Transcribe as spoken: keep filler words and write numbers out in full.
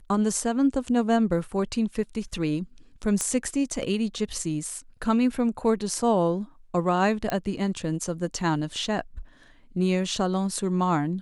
On the seventh of November fourteen fifty-three, from sixty to eighty gypsies, coming from Court-de-Sol, arrived at the entrance of the town of Cheppes, near Chalon-sur-Marne,